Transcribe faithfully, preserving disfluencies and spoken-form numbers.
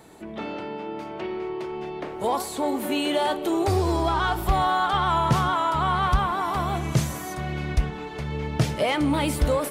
Posso ouvir a tua voz, é mais doce